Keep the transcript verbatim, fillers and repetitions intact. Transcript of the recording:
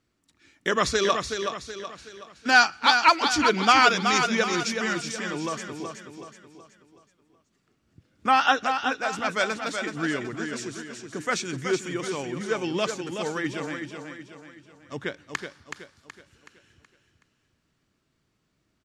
Everybody say lust. Everybody say lust. Now, I, I want you to nod at me if you ever experienced the sin of lust before. No, I, I, I, as a matter of fact, let's, let's get real with this. This is, confession is good for your soul. You ever lusted before? Raise your hand. Okay, okay, okay, okay.